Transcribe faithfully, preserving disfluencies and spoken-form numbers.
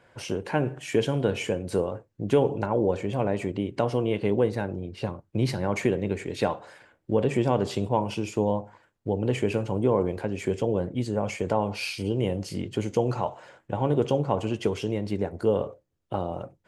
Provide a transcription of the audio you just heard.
是看学生的选择，你就拿我学校来举例，到时候你也可以问一下你想你想要去的那个学校。我的学校的情况是说，我们的学生从幼儿园开始学中文，一直要学到十年级，就是中考，然后那个中考就是九十年级两个呃